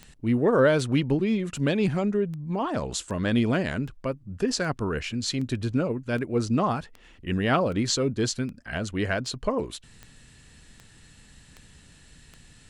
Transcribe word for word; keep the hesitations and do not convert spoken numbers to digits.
We were, as we believed, many hundred miles from any land, but this apparition seemed to denote that it was not, in reality, so distant as we had supposed.